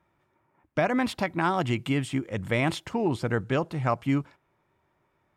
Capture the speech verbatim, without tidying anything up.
Betterment's technology gives you advanced tools that are built to help you